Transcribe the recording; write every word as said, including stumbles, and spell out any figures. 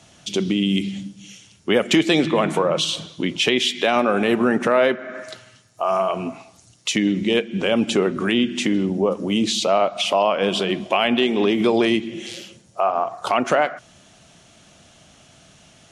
To be, we have two things going for us. We chased down our neighboring tribe um, to get them to agree to what we saw, saw as a binding legally uh, contract.